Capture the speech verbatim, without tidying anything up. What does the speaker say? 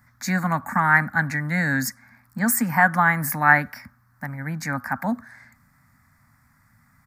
juvenile crime under news, you'll see headlines like, let me read you a couple.